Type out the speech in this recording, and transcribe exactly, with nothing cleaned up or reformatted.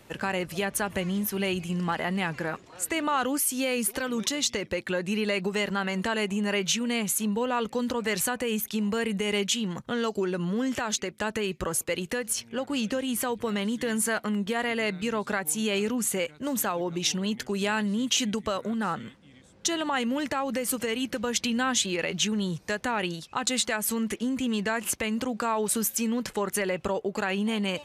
care viața peninsulei din Marea Neagră. Stema Rusiei strălucește pe clădirile guvernamentale din regiune, simbol al controversatei schimbări de regim. În locul mult așteptatei prosperități, locuitorii s-au pomenit însă în ghearele birocrației ruse. Nu s-au obișnuit cu ea nici după un an. Cel mai mult au de suferit băștinașii regiunii, tătarii. Aceștia sunt intimidați pentru că au susținut forțele pro-ucrainene.